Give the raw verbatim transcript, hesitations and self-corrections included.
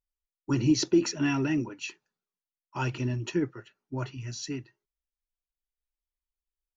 When he speaks in our language, I can interpret what he has said.